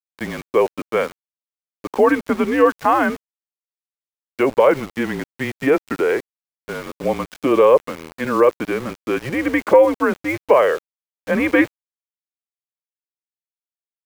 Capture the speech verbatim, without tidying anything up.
in self-defense. According to the New York Times, Joe Biden was giving a speech yesterday, and this woman stood up and interrupted him and said, "You need to be calling for a ceasefire." And he basically